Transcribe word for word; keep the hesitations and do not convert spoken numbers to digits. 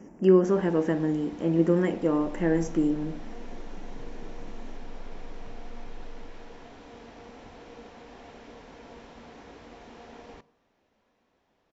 you also have a family and you don't like your parents being